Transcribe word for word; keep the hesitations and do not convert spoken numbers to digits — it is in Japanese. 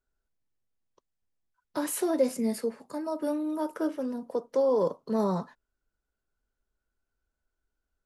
あ、そうですね。そう、他の文学部の子と、まあ、